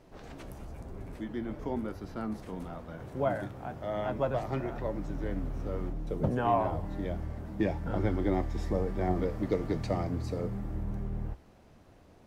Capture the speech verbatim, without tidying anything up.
We've been informed there's a sandstorm out there. Where? Um, at about one hundred kilometres in, so, so it's no. been out. Yeah, yeah. Oh. I think we're going to have to slow it down a bit. We've got a good time, so.